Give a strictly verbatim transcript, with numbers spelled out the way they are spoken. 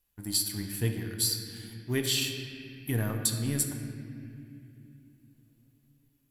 these three figures, which, you know, to me is